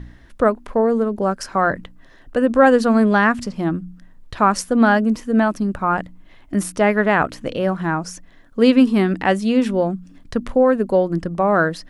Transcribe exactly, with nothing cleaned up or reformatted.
broke poor little Gluck's heart, but the brothers only laughed at him, tossed the mug into the melting pot, and staggered out to the alehouse, leaving him, as usual, to pour the gold into bars